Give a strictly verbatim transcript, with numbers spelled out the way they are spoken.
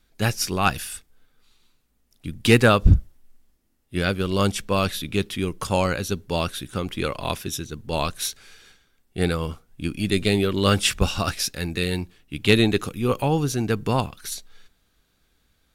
That's life. You get up, you have your lunch box, you get to your car as a box, you come to your office as a box, you know, you eat again your lunch box, and then you get in the car. You're always in the box.